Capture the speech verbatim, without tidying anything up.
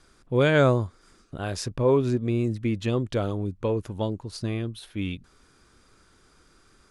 Well, I suppose it means be jumped on with both of Uncle Sam's feet.